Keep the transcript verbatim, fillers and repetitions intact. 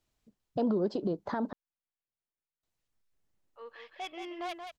Em gửi cho chị để tham khảo. Ừ, thế, thế